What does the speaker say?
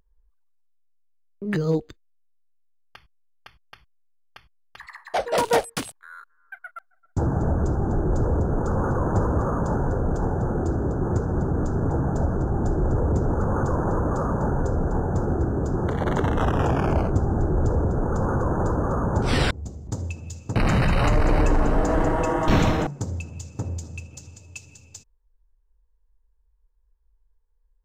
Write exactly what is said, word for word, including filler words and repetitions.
Gulp.